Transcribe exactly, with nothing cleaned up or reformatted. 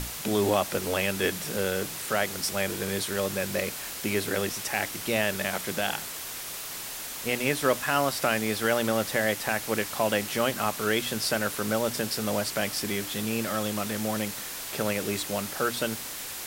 blew up and landed, uh, fragments landed in Israel, and then they, the Israelis attacked again after that. In Israel-Palestine, the Israeli military attacked what it called a joint operations center for militants in the West Bank city of Jenin early Monday morning, killing at least one person.